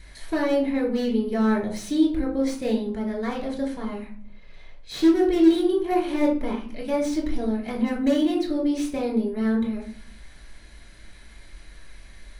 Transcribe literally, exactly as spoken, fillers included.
find her waving yarn of sea-purple stain by the light of the fire. She will be leaning her head back against a pillar, and her maidens will be standing round her.